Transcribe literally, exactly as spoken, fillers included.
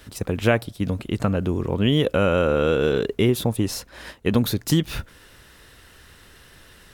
qui s'appelle Jack et qui donc est un ado aujourd'hui, euh, et son fils. Et donc ce type